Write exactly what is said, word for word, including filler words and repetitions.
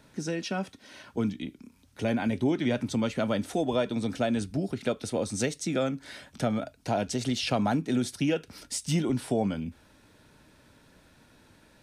Gesellschaft. Und kleine Anekdote, wir hatten zum Beispiel einfach in Vorbereitung so ein kleines Buch, ich glaube, das war aus den sechzigern, t- tatsächlich charmant illustriert, Stil und Formen.